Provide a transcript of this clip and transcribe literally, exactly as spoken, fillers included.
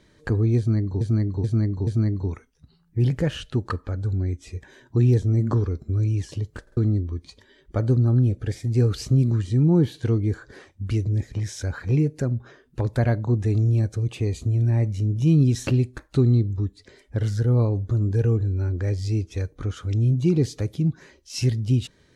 Уездный, уездный, уездный, уездный город. Велика штука, подумаете, уездный город, но если кто-нибудь, подобно мне, просидел в снегу зимой в строгих бедных лесах летом, полтора года не отлучаясь ни на один день, если кто-нибудь разрывал бандероль на газете от прошлой недели с таким сердечным